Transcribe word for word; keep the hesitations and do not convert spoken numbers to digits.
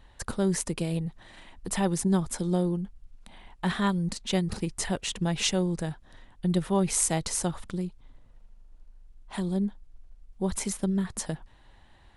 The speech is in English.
closed again, but I was not alone. A hand gently touched my shoulder, and a voice said softly, "Helen, what is the matter?"